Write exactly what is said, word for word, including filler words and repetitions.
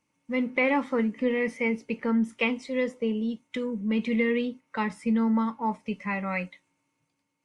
When parafollicular cells become cancerous they lead to medullary carcinoma of the thyroid.